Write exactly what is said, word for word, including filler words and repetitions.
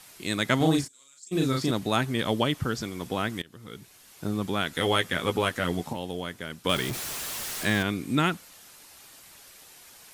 And like I've only seen is I've seen a black na- a white person in a black neighborhood, and the black a white guy the black guy will call the white guy buddy, and not